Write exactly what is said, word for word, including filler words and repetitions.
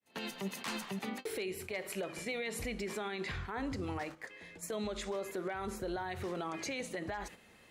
Face gets luxuriously designed hand mic. So much wealth surrounds the life of an artist, and that's